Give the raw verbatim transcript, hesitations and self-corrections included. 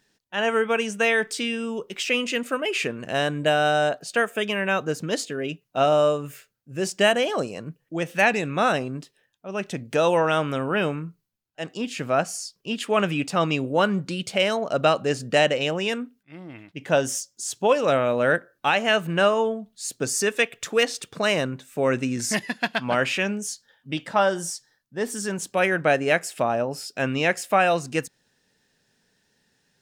And everybody's there to exchange information and uh, start figuring out this mystery of this dead alien. With that in mind, I would like to go around the room, and each of us, each one of you tell me one detail about this dead alien. Mm. Because, spoiler alert, I have no specific twist planned for these Martians, because this is inspired by the X-Files, and the X-Files gets